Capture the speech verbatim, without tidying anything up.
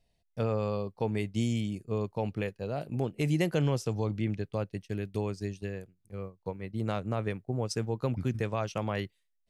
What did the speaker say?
uh, comedii uh, complete, da? Bun, evident că nu o să vorbim de toate cele douăzeci de uh, comedii, n-avem cum, o să evocăm câteva așa mai